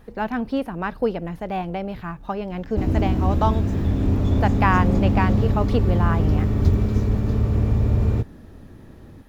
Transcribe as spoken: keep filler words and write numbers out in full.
แล้วทางพี่สามารถคุยกับนักแสดงได้ไหมคะเพราะอย่างนั้นคือนักแสดงเขาต้องจัดการในการที่เขาผิดเวลาอย่างเงี้ย